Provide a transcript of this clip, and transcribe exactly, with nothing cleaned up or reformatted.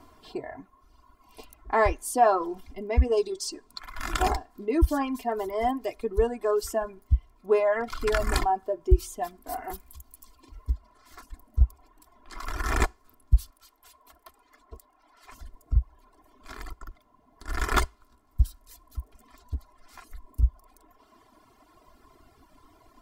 here. All right, so, and maybe they do too, but new flame coming in that could really go somewhere here in the month of December.